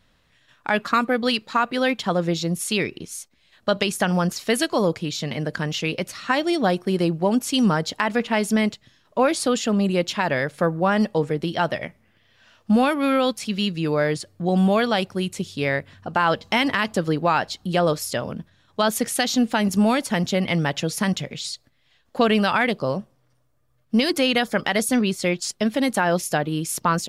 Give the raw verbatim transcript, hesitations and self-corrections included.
are comparably popular television series. But based on one's physical location in the country, it's highly likely they won't see much advertisement or social media chatter for one over the other. More rural T V viewers will more likely to hear about and actively watch Yellowstone, while Succession finds more attention in metro centers. Quoting the article, new data from Edison Research's Infinite Dial study, sponsored